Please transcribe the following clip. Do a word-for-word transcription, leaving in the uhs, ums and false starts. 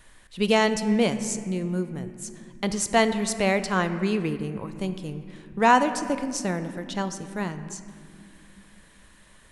She began to miss new movements, and to spend her spare time rereading or thinking, rather to the concern of her Chelsea friends.